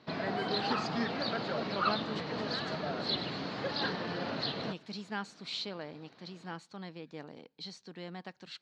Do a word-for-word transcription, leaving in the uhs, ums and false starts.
Někteří z nás tušili, někteří z nás to nevěděli, že studujeme tak trošku